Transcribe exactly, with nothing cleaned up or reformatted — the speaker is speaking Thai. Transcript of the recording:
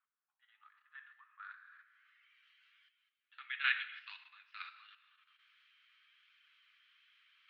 ดีหน่อยที่ได้ทุนมาถ้าไม่ได้อีกสองหมื่นสามหมื่น